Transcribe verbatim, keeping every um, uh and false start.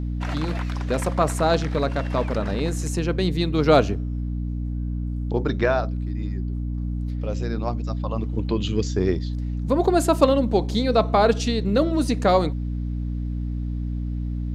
dessa passagem pela capital paranaense. Seja bem-vindo, Jorge. Obrigado, querido. Prazer enorme estar falando com todos vocês. Vamos começar falando um pouquinho da parte não musical.